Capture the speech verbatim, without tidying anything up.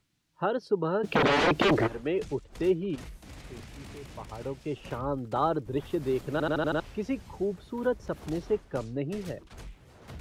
हर सुबह किराए के घर में उठते ही खिड़की से पहाड़ों के शानदार दृश्य देखना किसी खूबसूरत सपने से कम नहीं है।